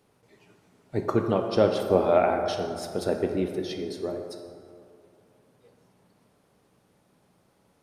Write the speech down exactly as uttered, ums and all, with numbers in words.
I could not judge for her actions, but I believe that she is right.